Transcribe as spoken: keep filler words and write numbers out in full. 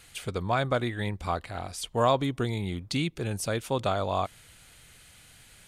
for the Mind Body Green podcast, where I'll be bringing you deep and insightful dialogue